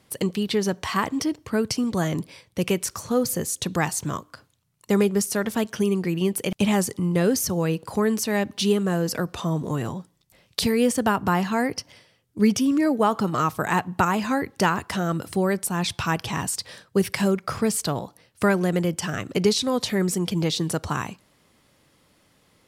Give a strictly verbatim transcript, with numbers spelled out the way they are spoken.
and features a patented protein blend that gets closest to breast milk. They're made with certified clean ingredients. It has no soy, corn syrup, G M Os, or palm oil. Curious about ByHeart? Redeem your welcome offer at byheart.com forward slash podcast with code CRYSTAL for a limited time. Additional terms and conditions apply.